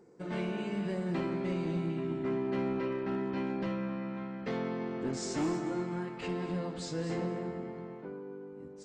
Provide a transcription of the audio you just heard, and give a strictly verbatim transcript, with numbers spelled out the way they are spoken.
Believe in me. There's something I can't help saying.